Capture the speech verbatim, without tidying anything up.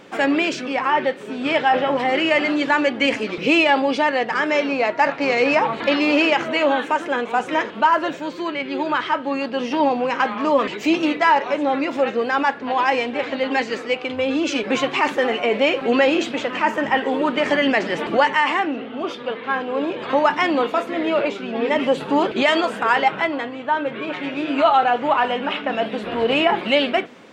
فماش إعادة صياغة جوهرية للنظام الداخلي، هي مجرد عملية ترقيعية اللي هي خذوهم فصلا فصلا. بعض الفصول اللي هما حبوا يدرجوهم ويعدلوهم في إطار إنهم يفرضوا نمط معين داخل المجلس، لكن ما هيش باش تحسن الأداء وما هيش باش تحسن الأمور داخل المجلس. وأهم مشكل قانوني هو أن الفصل مئة وعشرين من الدستور ينص على أن النظام الداخلي يعرض على المحكمة الدستورية للبت.